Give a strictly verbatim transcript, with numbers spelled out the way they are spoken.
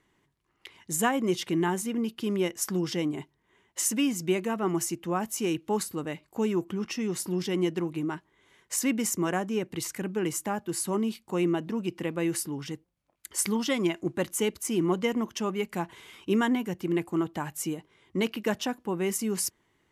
Zajednički nazivnik im je služenje. Svi izbjegavamo situacije i poslove koji uključuju služenje drugima. Svi bismo radije priskrbili status onih kojima drugi trebaju služiti. Služenje u percepciji modernog čovjeka ima negativne konotacije. Neki ga čak povezuju s